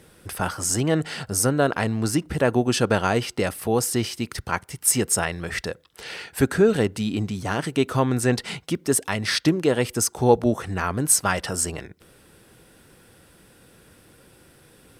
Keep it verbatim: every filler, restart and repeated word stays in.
einfach singen, sondern ein musikpädagogischer Bereich, der vorsichtig praktiziert sein möchte. Für Chöre, die in die Jahre gekommen sind, gibt es ein stimmgerechtes Chorbuch namens Weitersingen.